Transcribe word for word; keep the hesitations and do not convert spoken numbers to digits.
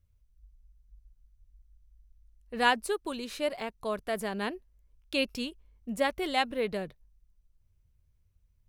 রাজ্য পুলিশের এক কর্তা জানান, কেটি, জাতে ল্যাব্রেডর